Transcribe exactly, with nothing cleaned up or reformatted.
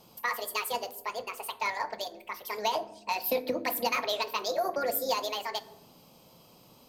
Espace résidentiel de disponible dans ce secteur-là pour des constructions nouvelles, euh, surtout, possiblement pour les jeunes familles ou pour aussi euh, des maisons de...